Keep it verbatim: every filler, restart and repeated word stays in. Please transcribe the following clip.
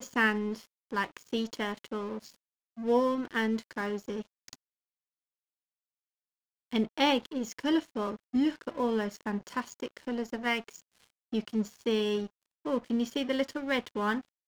sand like sea turtles, warm and cozy. An egg is colourful. Look at all those fantastic colours of eggs. You can see, oh, can you see the little red one?